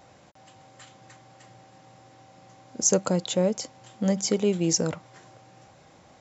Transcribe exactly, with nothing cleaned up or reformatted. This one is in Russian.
закачать на телевизор